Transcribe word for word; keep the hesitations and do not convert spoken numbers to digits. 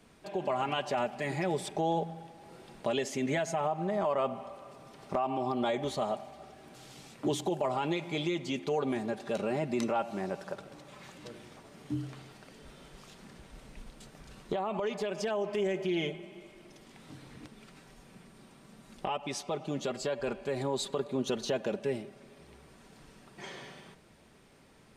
को बढ़ाना चाहते हैं, उसको पहले सिंधिया साहब ने और अब राम मोहन नायडू साहब उसको बढ़ाने के लिए जी तोड़ मेहनत कर रहे हैं, दिन रात मेहनत कर रहे हैं। यहाँ बड़ी चर्चा होती है कि आप इस पर क्यों चर्चा करते हैं, उस पर क्यों चर्चा करते हैं।